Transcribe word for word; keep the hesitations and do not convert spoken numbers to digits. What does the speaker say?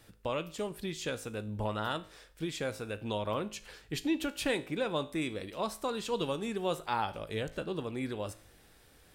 paradicsom, frissen szedett banán, frissen szedett narancs, és nincs ott senki, le van téve egy asztal, és oda van írva az ára, érted? Oda van írva az